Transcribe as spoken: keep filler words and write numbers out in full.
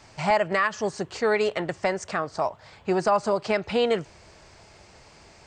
head of National Security and Defense Council. He was also a campaign advisor